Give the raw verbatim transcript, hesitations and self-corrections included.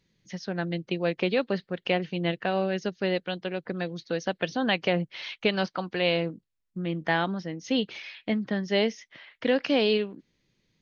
es solamente igual que yo, pues porque al fin y al cabo eso fue de pronto lo que me gustó de esa persona, que, que nos complementábamos en sí. Entonces, creo que ir